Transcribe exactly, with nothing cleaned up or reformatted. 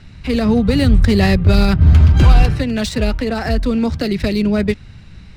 له بالانقلاب. وفي النشر قراءات مختلفة لنواب